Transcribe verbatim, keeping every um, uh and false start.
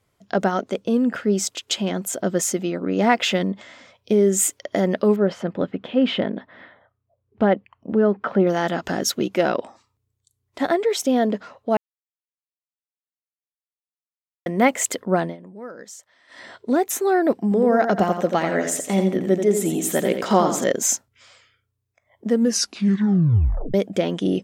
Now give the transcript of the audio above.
about the increased chance of a severe reaction is an oversimplification, but we'll clear that up as we go. To understand why the next run-in worse, let's learn more, more about, about the virus and the disease that it causes. The mosquito dengue